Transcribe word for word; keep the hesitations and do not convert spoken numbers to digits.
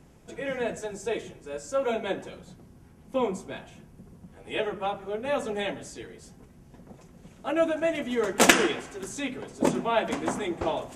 Internet sensations as Soda and Mentos, Phone Smash, and the ever-popular Nails and Hammers series. I know that many of you are curious to the secrets to surviving this thing called